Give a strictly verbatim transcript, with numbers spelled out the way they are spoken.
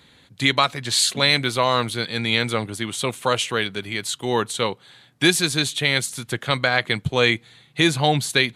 Diabate just slammed his arms in, in the end zone because he was so frustrated that he had scored. So this is his chance to, to come back and play his home state